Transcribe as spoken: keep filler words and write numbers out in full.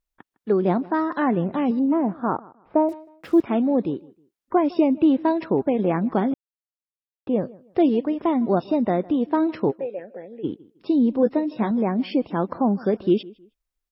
鲁良发二零二一二号三出台目的，灌县地方储备粮管理定，对于规范我县的地方储备粮管理，进一步增强粮食调控和提